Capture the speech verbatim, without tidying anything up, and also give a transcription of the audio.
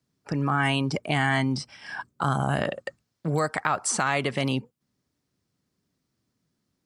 open mind and uh, work outside of any